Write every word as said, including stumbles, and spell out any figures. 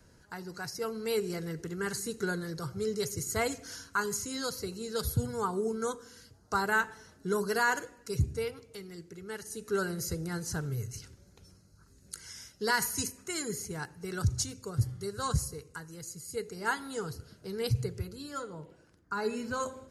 a educación media en el primer ciclo en el dos mil dieciséis han sido seguidos uno a uno para lograr que estén en el primer ciclo de enseñanza media. La asistencia de los chicos de doce a diecisiete años en este periodo ha ido